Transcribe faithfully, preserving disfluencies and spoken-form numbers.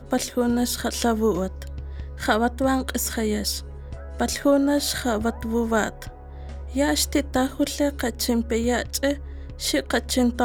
palhunas xalavuat, xabatwan q'isqayax, palhunas xabatbubat, yaxti tahule qachinpeyach'e xi qachinta